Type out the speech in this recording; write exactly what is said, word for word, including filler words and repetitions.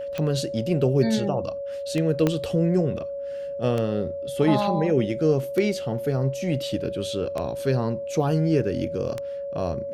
他们是一定都会知道的，嗯、是因为都是通用的。嗯、呃，所以它没有一个非常非常具体的就是啊、呃、非常专业的一个呃